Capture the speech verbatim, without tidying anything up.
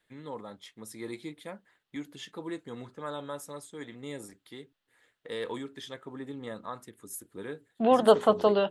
oradan çıkması gerekirken yurt dışı kabul etmiyor. Muhtemelen ben sana söyleyeyim, ne yazık ki e, o yurt dışına kabul edilmeyen Antep fıstıkları bizim Burada satılıyor.